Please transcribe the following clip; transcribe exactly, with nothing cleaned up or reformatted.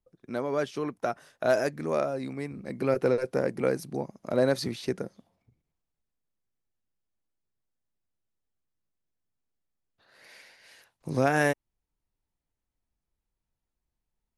انما بقى الشغل بتاع اجلها يومين، اجلها ثلاثة، اجلها اسبوع، الاقي نفسي في الشتاء. والله